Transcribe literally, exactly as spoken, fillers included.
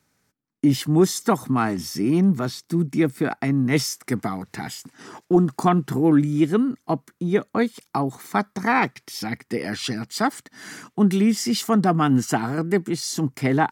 Ich muss doch mal sehen, was du dir für ein Nest gebaut hast, und kontrollieren, ob ihr euch auch vertragt, sagte er scherzhaft und ließ sich von der Mansarde bis zum Keller